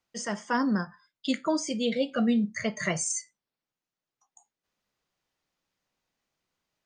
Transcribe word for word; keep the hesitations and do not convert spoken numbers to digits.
de sa femme qu'il considérait comme une traîtresse.